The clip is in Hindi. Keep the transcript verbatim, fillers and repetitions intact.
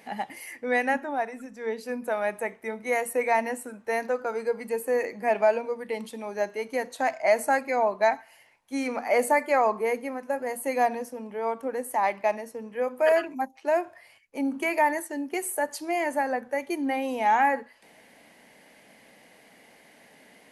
मैं ना तुम्हारी सिचुएशन समझ सकती हूँ कि ऐसे गाने सुनते हैं तो कभी कभी जैसे घर वालों को भी टेंशन हो जाती है कि अच्छा ऐसा क्या होगा, कि ऐसा क्या हो गया कि मतलब ऐसे गाने सुन रहे हो और थोड़े सैड गाने सुन रहे हो, पर मतलब इनके गाने सुन के सच में ऐसा लगता है कि नहीं यार।